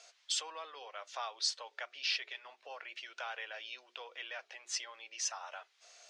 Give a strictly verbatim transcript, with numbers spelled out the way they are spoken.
Solo allora Fausto capisce che non può rifiutare l'aiuto e le attenzioni di Sara.